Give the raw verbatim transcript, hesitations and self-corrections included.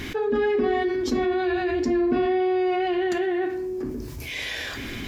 I venture to live.